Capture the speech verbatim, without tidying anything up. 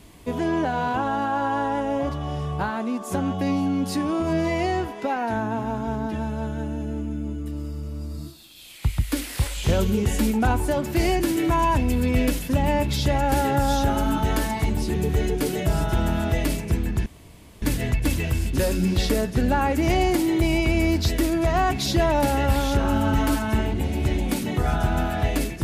The light, I need something to live by. Help me see myself in my reflection. Shine to the light. Let me shed the light in each direction. Shine.